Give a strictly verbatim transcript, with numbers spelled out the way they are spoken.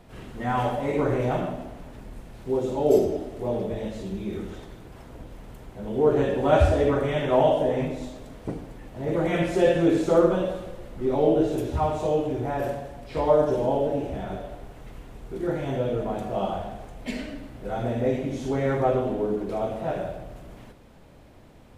Now Abraham was old, well advanced in years. And the Lord had blessed Abraham in all things. And Abraham said to his servant, the oldest of his household, who had charge of all that he had, put your hand under my thigh, that I may make you swear by the Lord, the God of heaven,